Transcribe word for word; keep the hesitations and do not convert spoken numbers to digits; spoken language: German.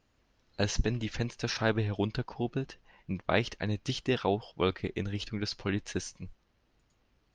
Als Ben die Fensterscheibe herunterkurbelt, entweicht eine dichte Rauchwolke in Richtung des Polizisten.